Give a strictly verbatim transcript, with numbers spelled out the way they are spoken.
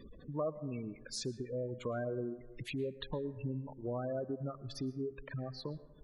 "Love me," said the Earl dryly. "If you had told him why I did not receive you at the castle,